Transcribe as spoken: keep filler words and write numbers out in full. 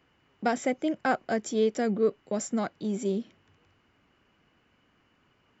but setting up A theatre group was not easy